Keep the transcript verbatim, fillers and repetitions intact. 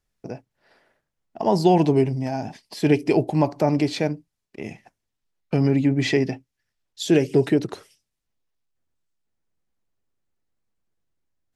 Ama zordu bölüm ya. Sürekli okumaktan geçen bir ömür gibi bir şeydi. Sürekli okuyorduk.